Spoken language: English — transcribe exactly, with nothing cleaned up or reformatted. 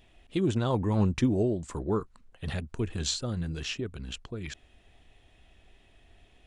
He was now grown too old for work and had put his son in the ship in his place.